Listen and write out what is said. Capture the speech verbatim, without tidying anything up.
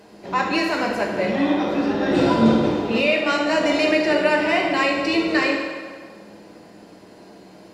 आप ये समझ सकते हैं ये मामला दिल्ली में चल रहा है नाइनटीन नाइंटी